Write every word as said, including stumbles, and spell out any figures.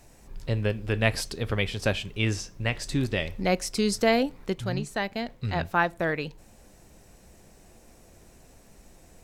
And the the next information session is next Tuesday. Next Tuesday, the twenty-second mm-hmm. at five thirty.